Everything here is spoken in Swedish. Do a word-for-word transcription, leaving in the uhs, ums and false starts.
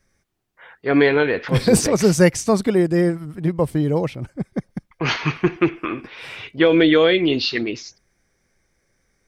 Jag menar det, tjugohundrasex. tjugohundrasexton skulle ju, det är, det är bara fyra år sedan. Ja, men jag är ingen kemist.